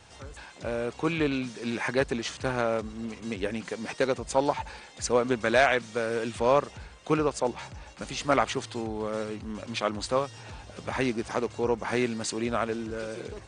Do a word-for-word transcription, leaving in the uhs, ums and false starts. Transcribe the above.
كل الحاجات اللي شفتها يعني محتاجه تتصلح، سواء بالملاعب الفار كل ده اتصلح. مفيش ملعب شفته مش على المستوى. بحيي اتحاد الكوره وبحيي المسؤولين على